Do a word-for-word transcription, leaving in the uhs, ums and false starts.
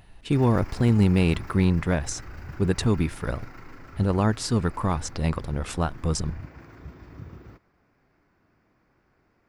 She wore a plainly made green dress with a Toby frill, and a large silver cross dangled on her flat bosom.